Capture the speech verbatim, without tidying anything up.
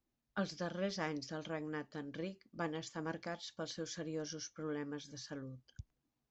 Els darrers anys del regnat d'Enric van estar marcats pels seus seriosos problemes de salut.